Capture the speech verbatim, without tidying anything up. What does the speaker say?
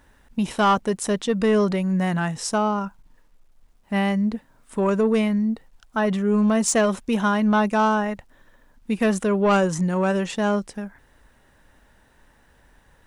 Methought that such a building then I saw, and, for the wind, I drew myself behind my guide, because there was no other shelter.